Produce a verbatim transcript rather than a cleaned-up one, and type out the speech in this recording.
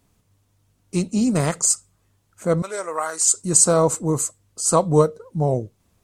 In Emacs, familiarize yourself with subword mode.